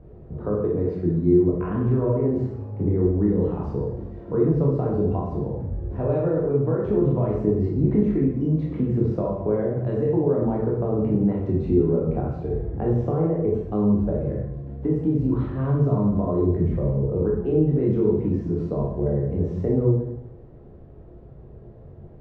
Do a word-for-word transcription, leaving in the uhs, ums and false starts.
perfect mix for you and your audience can be a real hassle, or even sometimes impossible. However, with virtual devices, you can treat each piece of software as if it were a microphone connected to your Rodecaster, and assign it its own fader. This gives you hands-on volume control over individual pieces of software in a single